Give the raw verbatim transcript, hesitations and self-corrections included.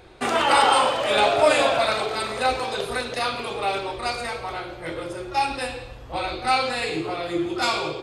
El apoyo para los candidatos del Frente Amplio por la Democracia, para representantes, para alcaldes y para diputados.